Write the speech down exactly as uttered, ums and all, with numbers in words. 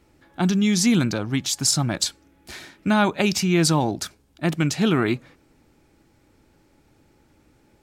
and a New Zealander reached the summit. Now eighty years old, Edmund Hillary